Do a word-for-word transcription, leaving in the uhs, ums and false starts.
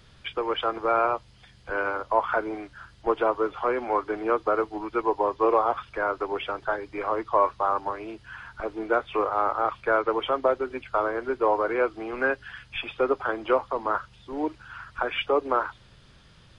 داشته باشن و آخرین مجوزهای مورد نیاز برای ورود به بازار رو اخذ کرده باشن، تاییدیه‌های کارفرمایی از این دست رو اخذ کرده باشن. بعد از یک فرآیند داوری از میون ششصد و پنجاه تا محصول هشتاد محصول